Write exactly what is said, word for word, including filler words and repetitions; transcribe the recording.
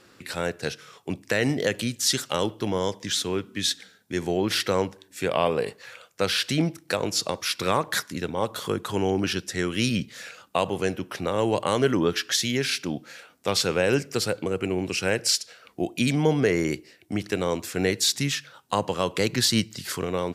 hast. Und dann ergibt sich automatisch so etwas wie Wohlstand für alle. Das stimmt ganz abstrakt in der makroökonomischen Theorie. Aber wenn du genauer anschaust, siehst du, dass eine Welt, das hat man eben unterschätzt, die immer mehr miteinander vernetzt ist, aber auch gegenseitig voneinander